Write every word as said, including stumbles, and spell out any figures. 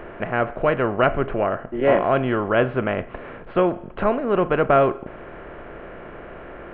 and have quite a repertoire yes. on your resume. So tell me a little bit about